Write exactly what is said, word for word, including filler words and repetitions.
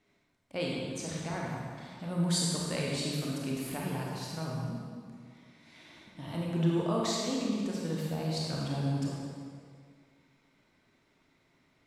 Hé, hey, wat zeg ik daar nou? En we moesten toch de energie van het kind vrij laten stromen. Nou, en ik bedoel ook zeker niet dat we de vrije stroom zouden moeten